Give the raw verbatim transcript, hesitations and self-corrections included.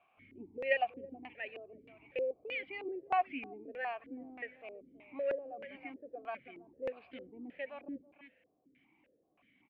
incluir a las personas mayores. Eh, sí, ha sido muy fácil, en verdad, no, este, mover a la oposición súper rápido. Me gustó, demasiado rápido.